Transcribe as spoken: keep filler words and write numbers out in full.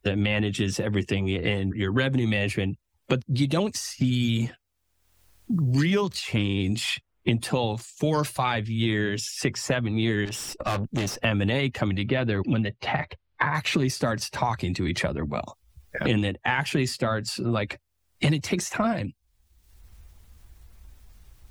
that manages everything in your revenue management, but you don't see real change until four or five years, six, seven years of this M and A coming together when the tech actually starts talking to each other well. Yeah. And it actually starts like, and it takes time.